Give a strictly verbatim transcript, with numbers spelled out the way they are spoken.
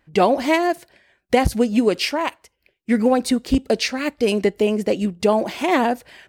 don't have, that's what you attract. You're going to keep attracting the things that you don't have